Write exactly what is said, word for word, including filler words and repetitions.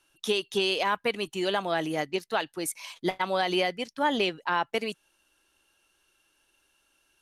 ¿qué, qué ha permitido la modalidad virtual? Pues la modalidad virtual le ha permitido